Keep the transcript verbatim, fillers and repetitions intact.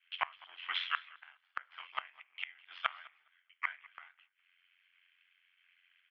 responsible for certain aspects of landing gear design, manufacturing.